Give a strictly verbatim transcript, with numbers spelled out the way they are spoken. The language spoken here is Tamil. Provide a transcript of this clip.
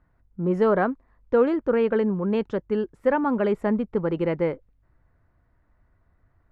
மிசோரம் தொழில்துறைகளின் முன்னேற்றத்தில் சிரமங்களை சந்தித்து வருகிறது.